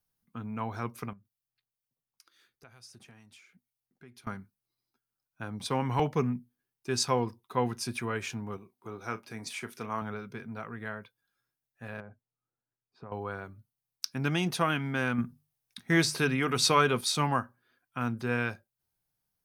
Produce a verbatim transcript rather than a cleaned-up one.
and no help for them. That has to change big time. Um, so I'm hoping this whole COVID situation will, will help things shift along a little bit in that regard. Uh, so um, in the meantime, um, here's to the other side of summer, and uh,